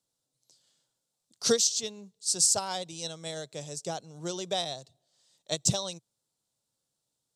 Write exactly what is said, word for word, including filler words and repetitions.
Christian society in America has gotten really bad at telling